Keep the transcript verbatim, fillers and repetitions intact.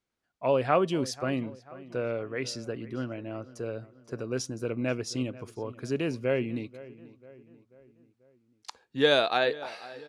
Ollie, how would you explain the races that you're doing right now to to the listeners that have never seen it before? Because it is very unique. Yeah, I